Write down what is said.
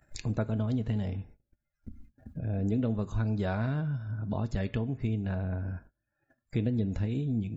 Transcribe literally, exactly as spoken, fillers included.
Ông ta có nói như thế này: à, những động vật hoang dã bỏ chạy trốn khi là khi nó nhìn thấy những